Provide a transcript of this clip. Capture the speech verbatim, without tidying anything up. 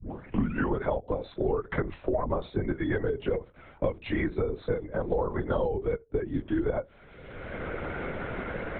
You would help us, Lord, conform us into the image of, of Jesus. And, and Lord, we know that, that you do that